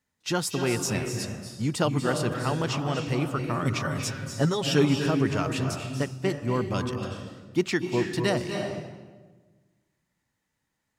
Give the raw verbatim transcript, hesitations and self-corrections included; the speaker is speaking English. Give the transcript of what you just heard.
Just the way it sounds. You tell Progressive how much you want to pay for car insurance, and they'll show you coverage options that fit your budget. Get your quote today.